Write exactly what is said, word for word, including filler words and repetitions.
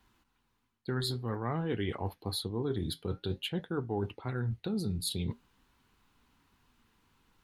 There is a variety of possibilities, but the checkerboard pattern doesn't seem